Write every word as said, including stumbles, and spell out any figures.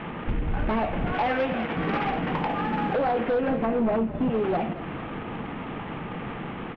Tại every like good as I like you.